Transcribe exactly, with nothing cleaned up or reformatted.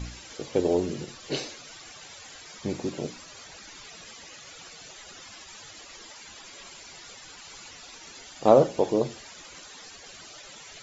Ça serait drôle, mais écoutons. Ah ouais, pourquoi?